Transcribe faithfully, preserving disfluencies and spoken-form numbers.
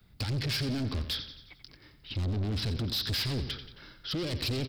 Dankeschön an Gott. Ich habe wohl verdutzt geschaut. So erklärt